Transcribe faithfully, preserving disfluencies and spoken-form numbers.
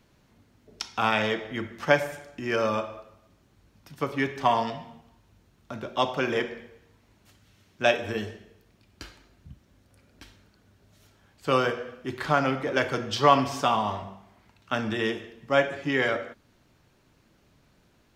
I, you press your tip of your tongue on the upper lip like this. So you kind of get like a drum sound on the right here.